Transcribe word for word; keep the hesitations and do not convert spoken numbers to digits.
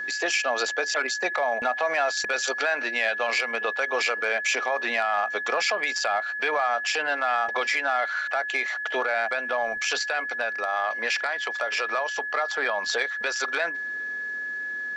ze specjalistyką, natomiast bezwzględnie dążymy do tego, żeby przychodnia w Groszowicach była czynna w godzinach takich, które będą przystępne dla mieszkańców, także dla osób pracujących, bezwzględnie